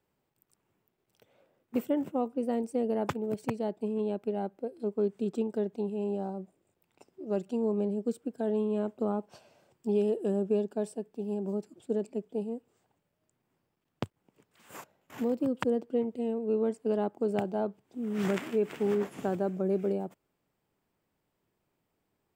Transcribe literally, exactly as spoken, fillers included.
Different frock design से अगर आप यूनिवर्सिटी जाते हैं या फिर आप कोई टीचिंग करती हैं या वर्किंग वूमेन है, कुछ भी कर रही हैं आप, तो आप ये वेयर कर सकती हैं। बहुत खूबसूरत लगते हैं, बहुत ही खूबसूरत प्रिंट है। व्यूअर्स, अगर आपको ज़्यादा बड़े फूल, ज़्यादा बड़े बड़े आप